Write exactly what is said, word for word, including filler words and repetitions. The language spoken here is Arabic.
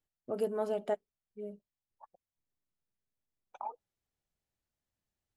وجهة نظر تانية.